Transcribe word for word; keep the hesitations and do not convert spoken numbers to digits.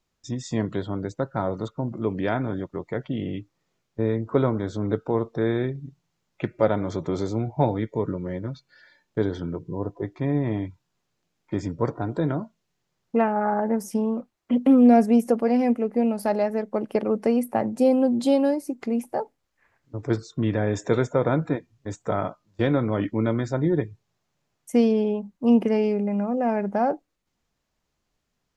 Sí, siempre son destacados los colombianos. Yo creo que aquí eh, en Colombia es un deporte que para nosotros es un hobby, por lo menos, pero es un deporte que, que es importante, ¿no? Claro, sí. ¿No has visto, por ejemplo, que uno sale a hacer cualquier ruta y está lleno, lleno de ciclistas? No, pues mira, este restaurante está lleno, no hay una mesa libre. Sí, increíble, ¿no? La verdad.